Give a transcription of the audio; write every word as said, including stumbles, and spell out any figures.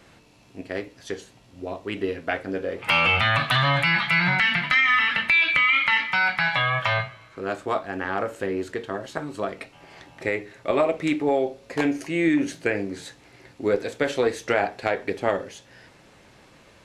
Okay, it's just what we did back in the day. So that's what an out of phase guitar sounds like. Okay, a lot of people confuse things with especially Strat type guitars.